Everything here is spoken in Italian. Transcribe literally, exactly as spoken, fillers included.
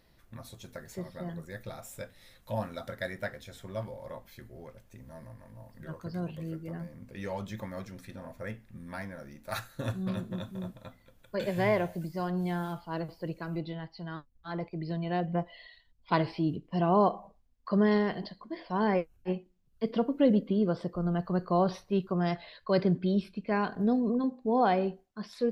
una società che sta sì, sì. così a classe, con la precarietà che c'è sul lavoro, figurati, no, no, no, no, io lo capisco perfettamente. Io oggi come oggi un figlio non lo farei mai nella vita. Mm-hmm. Poi è vero che bisogna fare questo ricambio generazionale, che bisognerebbe fare figli, però come, cioè, come fai? È troppo proibitivo secondo me come costi, come, come tempistica, non, non puoi assolutamente.